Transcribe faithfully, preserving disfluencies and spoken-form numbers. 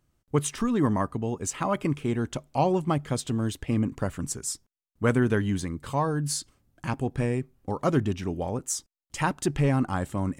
What's truly remarkable is how I can cater to all of my customers' payment preferences. Whether they're using cards, Apple Pay, or other digital wallets, Tap to Pay on iPhone